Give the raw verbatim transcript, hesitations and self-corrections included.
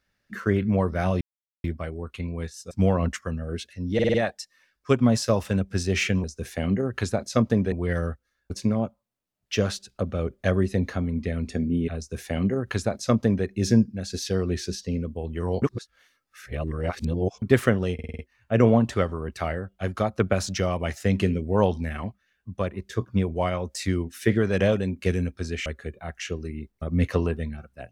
create more value by working with more entrepreneurs, and yet, yet put myself in a position as the founder, because that's something that where it's not just about everything coming down to me as the founder, because that's something that isn't necessarily sustainable. You're all differently. I don't want to ever retire. I've got the best job, I think, in the world now, but it took me a while to figure that out and get in a position I could actually uh, make a living out of that.